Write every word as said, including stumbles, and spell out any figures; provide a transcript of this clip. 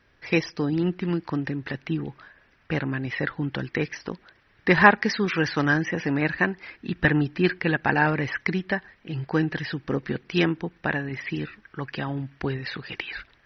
gesto íntimo y contemplativo, permanecer junto al texto, dejar que sus resonancias emerjan y permitir que la palabra escrita encuentre su propio tiempo para decir lo que aún puede sugerir.